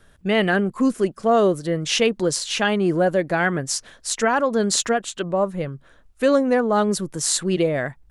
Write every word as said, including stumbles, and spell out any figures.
Men uncouthly clothed in shapeless, shiny leather garments straddled and stretched above him, filling their lungs with the sweet air.